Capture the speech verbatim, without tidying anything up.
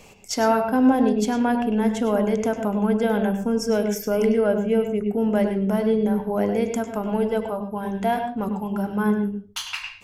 CHAWAKAMA ni chama kinachowaleta pamoja wanafunzi wa Kiswahili wa vyuo vikuu mbalimbali na huwaleta pamoja kwa kuandaa makongamano.